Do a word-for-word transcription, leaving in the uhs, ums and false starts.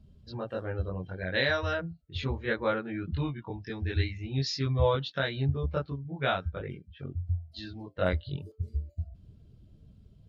Fiz uma taverna da Nova Tagarela. Deixa eu ver agora no YouTube, como tem um delayzinho, se o meu áudio tá indo ou tá tudo bugado. Pera aí, deixa eu desmutar aqui.